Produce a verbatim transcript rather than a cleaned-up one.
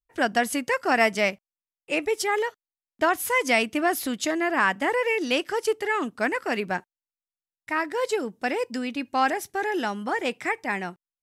प्रदर्शित करा जाए। एबे चलो दर्शा जाइतिबा सूचनार आधार रे लेखचित्र अंकन करिबा। कागज उपरे दुईटी परस्पर लंब रेखा टाण।